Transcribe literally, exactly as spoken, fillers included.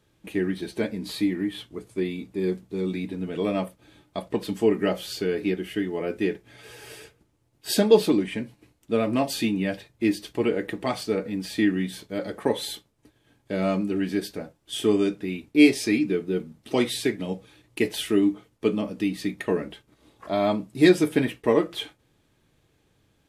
K resistor in series with the, the, the lead in the middle, and I've, I've put some photographs uh, here to show you what I did. Simple solution that I've not seen yet is to put a capacitor in series uh, across um, the resistor so that the A C, the, the voice signal, gets through but not a D C current. Um, here's the finished product.